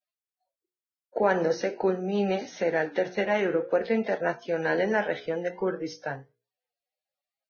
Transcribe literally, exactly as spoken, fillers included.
Cuando se culmine será el tercer aeropuerto internacional en la región de Kurdistán.